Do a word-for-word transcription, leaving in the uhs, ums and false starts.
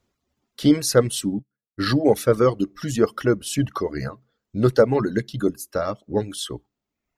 Kim Sam-soo joue en faveur de plusieurs clubs sud-coréens, notamment le Lucky Goldstar Hwangso.